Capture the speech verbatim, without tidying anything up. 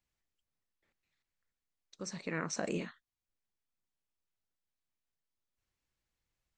Cosas que no, no sabía.